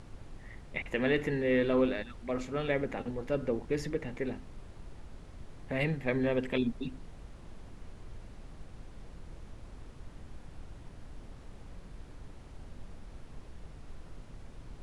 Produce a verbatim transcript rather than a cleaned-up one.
احتماليه ان لو لو برشلونه لعبت على المرتده وكسبت هتلعب. فاهم فاهم اللي انا بتكلم فيه.